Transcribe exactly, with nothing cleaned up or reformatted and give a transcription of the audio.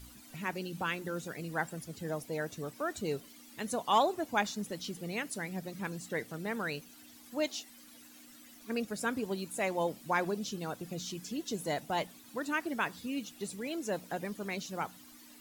have any binders or any reference materials there to refer to. And so all of the questions that she's been answering have been coming straight from memory, which, I mean, for some people you'd say, well, why wouldn't she know it? Because she teaches it. But we're talking about huge, just reams of, of information about